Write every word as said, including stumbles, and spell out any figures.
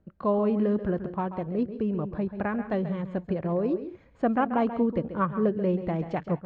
គយលើផលិតផលទាំងនេះពី ยี่สิบห้า ទៅ ห้าสิบเปอร์เซ็นต์ សម្រាប់ដៃគូទាំងអស់លើកលែងតែចាក់